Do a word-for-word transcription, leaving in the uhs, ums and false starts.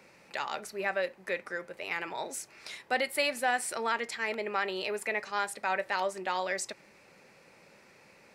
dogs. We have a good group of animals. But it saves us a lot of time and money. It was going to cost about a thousand dollars to